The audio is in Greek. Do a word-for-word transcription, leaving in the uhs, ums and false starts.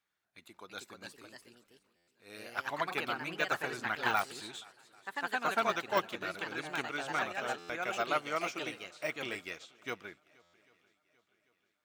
εκεί κοντά στη μύτη, ε, ε, ακόμα και να μην καταφέρεις να κλάψεις, θα φαίνονται κόκκινα, ρε παιδί μου, και μπρισμένα. Θα καταλάβει όλος ότι έκλαιγες πιο πριν.